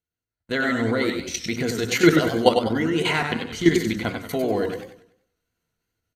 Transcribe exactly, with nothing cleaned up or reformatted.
They're enraged because the truth of what really happened appears to be coming forward.